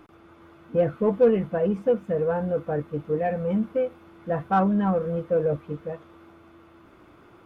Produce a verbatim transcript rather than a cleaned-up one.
Viajó por el país observando particularmente la fauna ornitológica.